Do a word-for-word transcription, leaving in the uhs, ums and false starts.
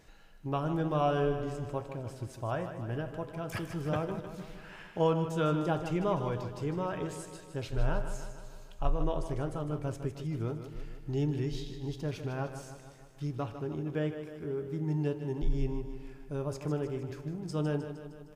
Machen wir mal diesen Podcast zu zweit, einen Männer-Podcast sozusagen. Und ähm, ja, Thema heute. Thema ist der Schmerz, aber mal aus einer ganz anderen Perspektive. Nämlich nicht der Schmerz, wie macht man ihn weg, äh, wie mindert man ihn, äh, was kann man dagegen tun, sondern